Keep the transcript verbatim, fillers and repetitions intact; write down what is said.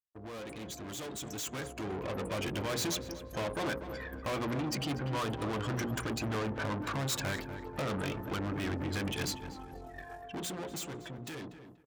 word against the results of the SWIFT or other budget devices, far from it. However, we need to keep in mind the one hundred twenty million pounds price tag firmly when reviewing these images. So what's what the SWIFT can do?